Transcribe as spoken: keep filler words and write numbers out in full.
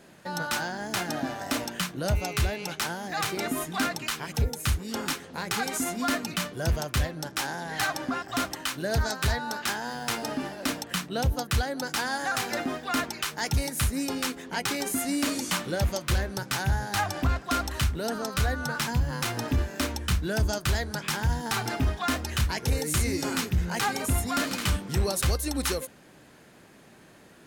My eye, love I've blind my eye. I can't see, I can't see, I can't see. Love I've blind my eye, love I've blind my eye, love I've blind my eye. I can't see, I can't see. Love I've blind my eye, love I've blind my eye, love I've blind my eye. I can't see, I can't see. You are sporting with your